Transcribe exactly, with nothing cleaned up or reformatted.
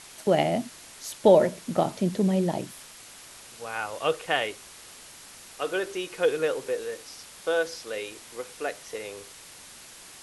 where sport got into my life. Wow, okay. I'm going to decode a little bit of this. Firstly, reflecting